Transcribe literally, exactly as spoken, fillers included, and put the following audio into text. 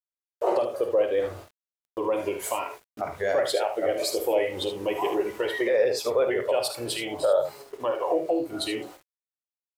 dunk the bread in the rendered fat, okay. press it up against the flames and make it really crispy. Yeah, it's what we've just consumed, uh, well, all, all consumed,